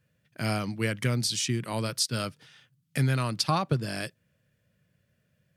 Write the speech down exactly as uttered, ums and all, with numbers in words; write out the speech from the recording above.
Um, we had guns to shoot, all that stuff. And then on top of that,